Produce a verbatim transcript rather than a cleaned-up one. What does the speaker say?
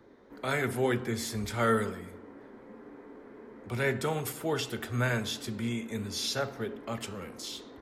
I avoid this entirely, but I don't force the commands to be in a separate utterance.